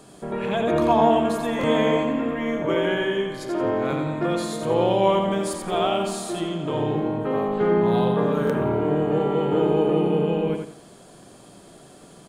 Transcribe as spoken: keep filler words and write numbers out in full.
and calms the angry waves, and the storm is passing over.